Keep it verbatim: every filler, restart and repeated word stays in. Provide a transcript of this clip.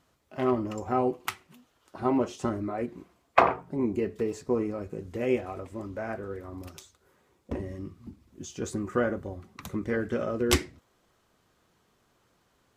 I don't know how how much time I, I can get basically like a day out of one battery almost, and it's just incredible compared to other